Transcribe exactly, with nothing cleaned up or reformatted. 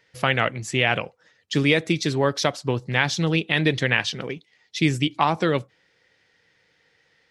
Fine Art in Seattle. Juliette teaches workshops both nationally and internationally. She is the author of